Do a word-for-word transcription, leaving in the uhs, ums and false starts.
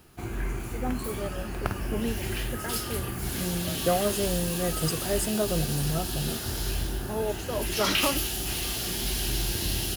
시방 속에는 고민이 짧고. 음, 영어진을 계속 할 생각은 없는 거야, 그러면? 어, 없어, 없어.